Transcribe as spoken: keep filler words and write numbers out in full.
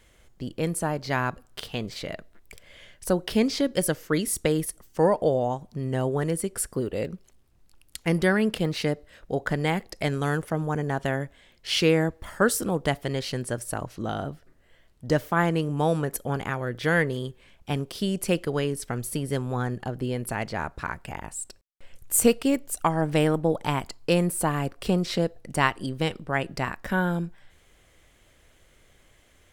the inside job kinship. So kinship is a free space for all. No one is excluded. And during kinship, we'll connect and learn from one another, share personal definitions of self-love, defining moments on our journey, and key takeaways from season one of the Inside Job podcast. Tickets are available at inside kinship dot eventbrite dot com.